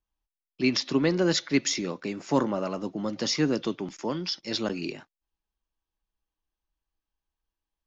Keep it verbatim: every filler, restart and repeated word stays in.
L'instrument de descripció que informa de la documentació de tot un fons és la guia.